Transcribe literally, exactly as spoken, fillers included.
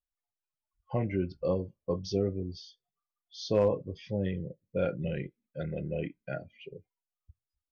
Hundreds of observers saw the flame that night and the night after.